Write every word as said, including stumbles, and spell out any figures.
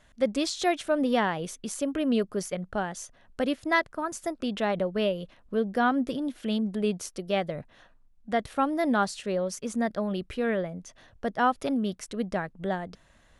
The discharge from the eyes is simply mucus and pus, but if not constantly dried away, will gum the inflamed lids together. That from the nostrils is not only purulent, but often mixed with dark blood.